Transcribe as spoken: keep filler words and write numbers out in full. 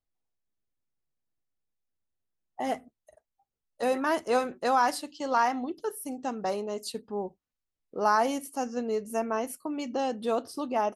É, eu, ima- eu, eu acho que lá é muito assim também, né? Tipo, lá nos Estados Unidos é mais comida de outros lugares